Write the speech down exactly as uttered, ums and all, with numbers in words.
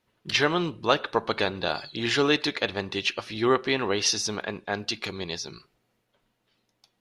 German Black propaganda usually took advantage of European racism and anti-communism.